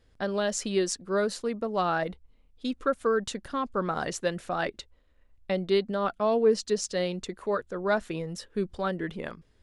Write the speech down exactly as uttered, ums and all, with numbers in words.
Unless he is grossly belied, he preferred to compromise than fight, and did not always disdain to court the ruffians who plundered him.